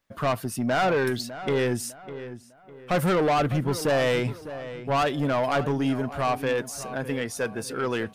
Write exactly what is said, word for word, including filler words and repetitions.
Prophecy Matters is, is I've heard a lot of people say, well, you know, I believe in prophets. And I think I said this earlier